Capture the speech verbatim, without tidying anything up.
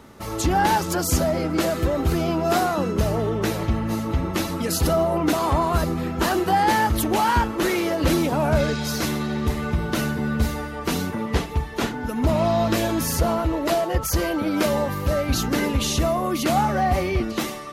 Just to save you from being alone. You stole my heart, and that's what really hurts. The morning sun, when it's in your face, really shows your age.